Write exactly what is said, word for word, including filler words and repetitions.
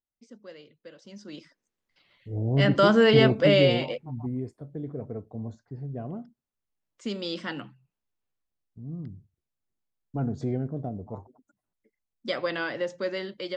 se puede ir, pero sin su hija. Oh, yo creo, Entonces ella, creo que yo eh, vi esta película, pero ¿cómo es que se llama? sí, mi hija no. Mm. Bueno, sígueme contando, por favor. Ya, bueno, después de él, ella